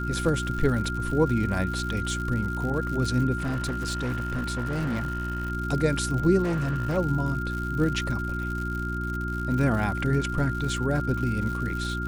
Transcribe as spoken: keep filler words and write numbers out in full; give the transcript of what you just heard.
His first appearance before the United States Supreme Court was in defense of the state of Pennsylvania against the Wheeling and Belmont Bridge Company, and thereafter his practice rapidly increased.